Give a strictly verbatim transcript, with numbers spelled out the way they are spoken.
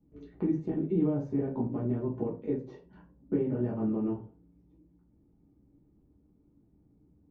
Christian iba a ser acompañado por Edge, pero le abandonó.